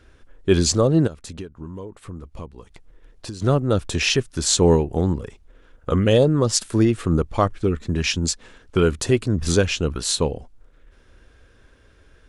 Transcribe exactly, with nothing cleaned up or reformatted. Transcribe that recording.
It is not enough to get remote from the public. 'Tis not enough to shift the sorrow only. A man must flee from the popular conditions that have taken possession of his soul.